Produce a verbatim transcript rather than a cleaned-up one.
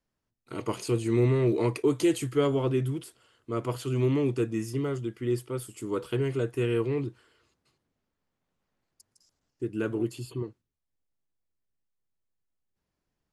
À partir du moment où, en- ok, tu peux avoir des doutes, mais à partir du moment où tu as des images depuis l'espace où tu vois très bien que la Terre est ronde, c'est de l'abrutissement.